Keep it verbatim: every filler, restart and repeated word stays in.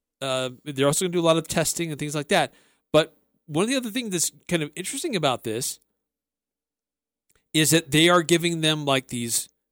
Uh, they're also going to do a lot of testing and things like that. But one of the other things that's kind of interesting about this is that they are giving them like these